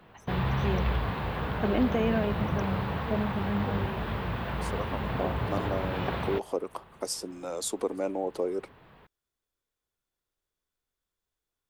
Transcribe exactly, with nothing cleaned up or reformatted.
أحسن كتير. طَب أنت إيه رأيك مثلًا كمُغني أو بصراحة آه، أتمنى قوة خارقة، حاسس إن سوبرمان وهو طاير